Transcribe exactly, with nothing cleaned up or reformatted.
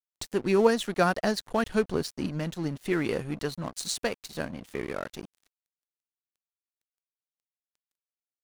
that we always regard as quite hopeless the mental inferior who does not suspect his own inferiority.